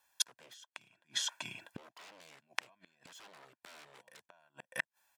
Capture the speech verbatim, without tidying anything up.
tiskiin, tiskiin. Muka mieli sanoi päälle, päälle, että